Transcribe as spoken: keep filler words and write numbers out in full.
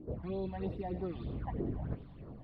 Hey Malaysia Idol.